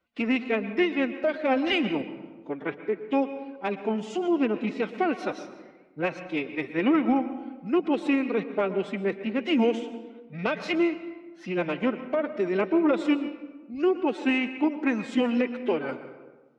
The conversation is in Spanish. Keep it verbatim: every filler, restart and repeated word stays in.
que dejan desventaja al negro con respecto al consumo de noticias falsas, las que, desde luego, no poseen respaldos investigativos, máxime si la mayor parte de la población no posee comprensión lectora.